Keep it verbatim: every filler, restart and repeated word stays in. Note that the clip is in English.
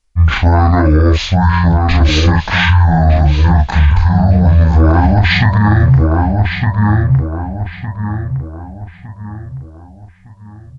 try to also use a second your computer when you virus again, virus again, virus again, virus again, virus again.